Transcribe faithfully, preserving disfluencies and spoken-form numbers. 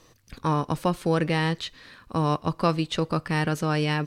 a, a faforgács, a, a kavicsok akár az aljában,